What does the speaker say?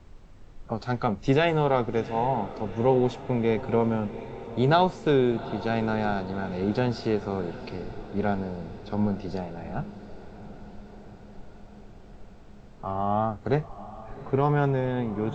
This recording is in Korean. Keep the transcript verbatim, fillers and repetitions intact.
어, 잠깐, 디자이너라 그래서 더 물어보고 싶은 게 그러면 인하우스 디자이너야 아니면 에이전시에서 이렇게 일하는 전문 디자이너야? 아, 그래? 그러면은